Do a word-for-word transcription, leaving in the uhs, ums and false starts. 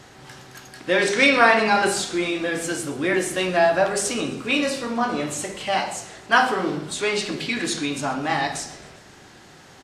There's green writing on the screen. This is the weirdest thing that I've ever seen. Green is for money and sick cats, not for strange computer screens on Macs.